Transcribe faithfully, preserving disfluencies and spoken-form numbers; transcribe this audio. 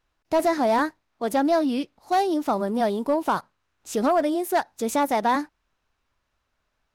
大家好呀，我叫妙鱼，欢迎访问妙音工坊。喜欢我的音色就下载吧。